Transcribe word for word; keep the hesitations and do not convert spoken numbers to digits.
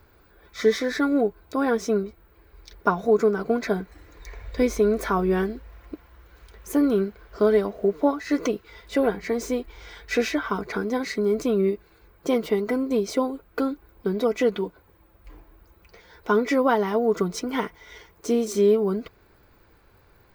实施生物多样性保护重大工程，推行草原、森林、河流、湖泊、湿地休养生息，实施好长江十年禁渔，健全耕地休耕轮作制度，防治外来物种侵害，积极稳